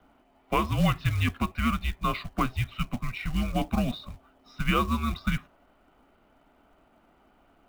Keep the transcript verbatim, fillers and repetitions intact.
Позвольте мне подтвердить нашу позицию по ключевым вопросам, связанным с реформой.